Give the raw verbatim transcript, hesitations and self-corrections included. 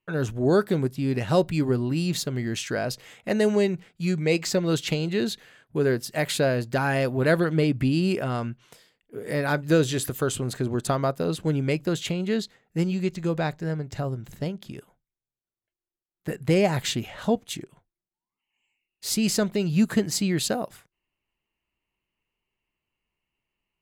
partner's working with you to help you relieve some of your stress. And then when you make some of those changes, whether it's exercise, diet, whatever it may be, um, and I'm, those are just the first ones because we're talking about those. When you make those changes, then you get to go back to them and tell them thank you. That they actually helped you see something you couldn't see yourself.